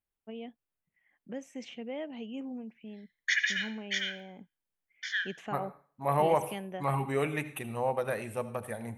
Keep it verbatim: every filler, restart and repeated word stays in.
شوية. بس الشباب هيجيبوا من فين ان هم ي- يدفعوا ما ما هو الاسكان ده؟ ما هو بيقول لك ان هو بدأ يظبط يعني.